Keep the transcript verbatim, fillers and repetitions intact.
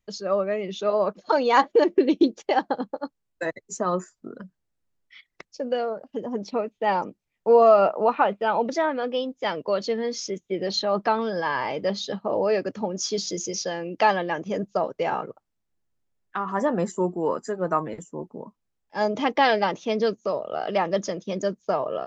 的时候，我跟你说我抗压能力强，对，笑死，真的很很抽象。我我好像我不知道有没有跟你讲过，这份实习的时候刚来的时候，我有个同期实习生干了两天走掉了。啊，好像没说过，这个倒没说过。嗯，他干了两天就走了，两个整天就走了。